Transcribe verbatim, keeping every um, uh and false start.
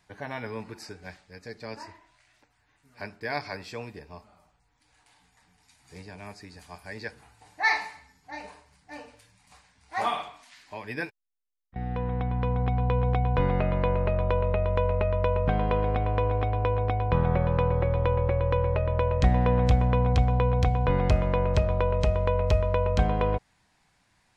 看他能不能不吃，来，来再教他吃，喊，等下喊凶一点哈、哦。等一下，让他吃一下，好，喊一下。哎哎哎哎！好，你的。